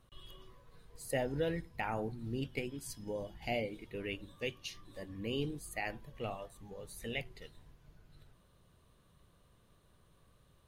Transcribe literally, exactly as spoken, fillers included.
Several town meetings were held during which the name Santa Claus was selected.